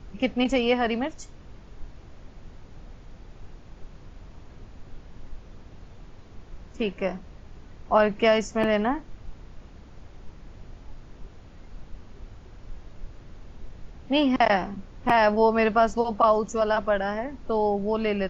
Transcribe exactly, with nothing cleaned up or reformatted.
कितनी चाहिए हरी मिर्च? ठीक है। और क्या इसमें लेना है? नहीं है, है वो मेरे पास, वो पाउच वाला पड़ा है तो वो ले लेते